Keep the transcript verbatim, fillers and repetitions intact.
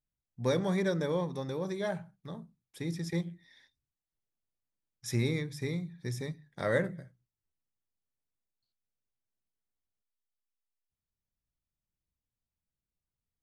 Podemos ir donde vos, donde vos digas, ¿no? Sí, sí, sí. Sí, sí, sí, sí. A ver.